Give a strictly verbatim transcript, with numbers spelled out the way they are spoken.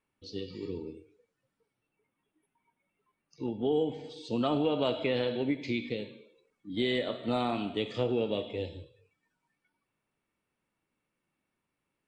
से दूर हो गई। तो वो सुना हुआ वाक़या है, वो भी ठीक है, ये अपना देखा हुआ वाक़या है।